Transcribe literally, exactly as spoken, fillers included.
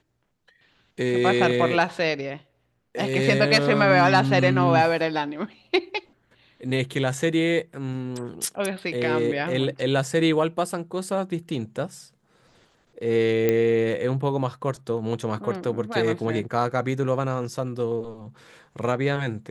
Pasar por Eh, la serie. Es que siento que si me veo la serie no voy em, a ver el anime. es que la serie, mm, O que sí eh, cambia en, mucho. en la serie igual pasan cosas distintas. Eh, es un poco más corto, mucho más corto, Mm, porque bueno, como que sí. en cada capítulo van avanzando rápidamente.